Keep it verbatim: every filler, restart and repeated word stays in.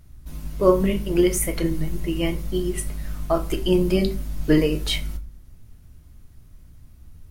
Permanent English settlement began east of the Indian village.